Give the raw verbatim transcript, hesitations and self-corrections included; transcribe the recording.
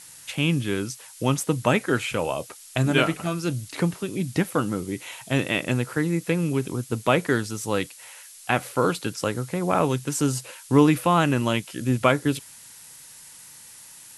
changes once the bikers show up, and then yeah. it becomes a completely different movie. And, and and the crazy thing with with the bikers is like, at first it's like, okay, wow, like this is really fun, and like these bikers